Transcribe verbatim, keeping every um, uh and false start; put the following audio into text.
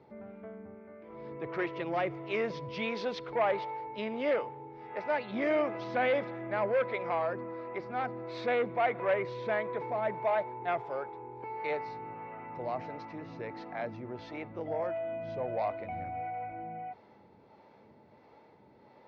The Christian life is Jesus Christ in you. It's not you saved, now working hard. It's not saved by grace, sanctified by effort. It's Colossians two six, as you receive the Lord, so walk in Him.